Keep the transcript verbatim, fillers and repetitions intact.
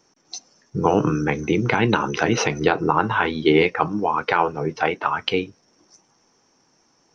我唔明點解男仔成日懶係嘢咁話教女仔打機